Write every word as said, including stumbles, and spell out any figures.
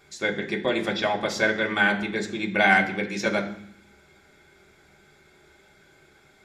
perché poi li facciamo passare per matti, per squilibrati, per disadattati.